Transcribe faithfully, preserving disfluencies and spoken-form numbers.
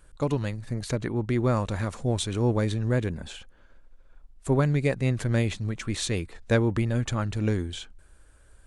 Godalming thinks that it will be well to have horses always in readiness, for when we get the information which we seek, there will be no time to lose.